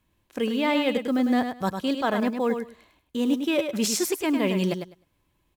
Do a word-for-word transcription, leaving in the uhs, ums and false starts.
ഫ്രീയായി എടുക്കുമെന്ന് വക്കീൽ പറഞ്ഞപ്പോൾ എനിക്ക് വിശ്വസിക്കാൻ കഴിഞ്ഞില്ല.